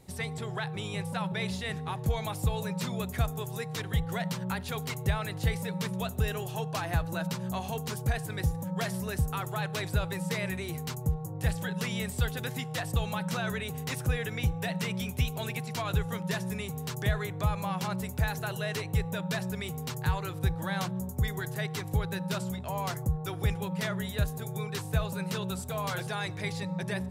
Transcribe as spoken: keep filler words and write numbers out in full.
Saint to wrap me in salvation. I pour my soul into a cup of liquid regret. I choke it down and chase it with what little hope I have left. A hopeless pessimist, restless, I ride waves of insanity. Desperately in search of the thief that stole my clarity. It's clear to me that digging deep only gets you farther from destiny. Buried by my haunting past, I let it get the best of me. Out of the ground, we were taken for the dust we are. The wind will carry us to wounded cells and heal the scars. A dying patient, a death